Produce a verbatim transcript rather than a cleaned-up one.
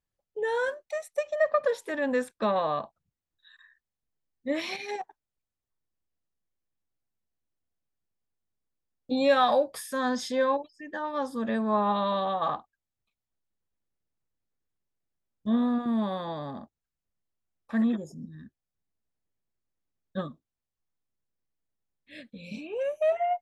なんて素敵なことしてるんですか。ええ、いや、奥さん幸せだわ、それは。うん。カニですね。うん。ええ、